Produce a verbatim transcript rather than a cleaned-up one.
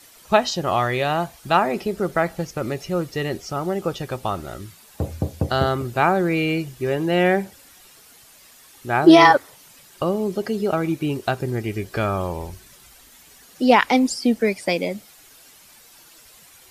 Question, Aria. Valerie came for breakfast, but Mateo didn't, so I'm gonna go check up on them. Um, Valerie, you in there? Valerie? Yep. Oh, look at you already being up and ready to go. Yeah, I'm super excited.